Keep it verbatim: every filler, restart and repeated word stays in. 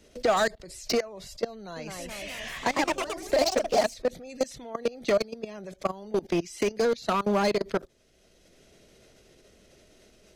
Dark, but still, still nice. nice. I have one special guest with me this morning. Joining me on the phone will be singer, songwriter,